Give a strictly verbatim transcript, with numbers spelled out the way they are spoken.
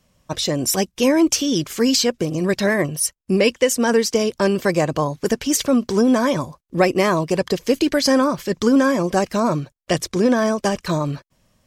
Options like guaranteed free shipping and returns. Make this Mother's Day unforgettable with a piece from Blue Nile. Right now, get up to fifty percent off at Blue Nile dot com. That's Blue Nile dot com.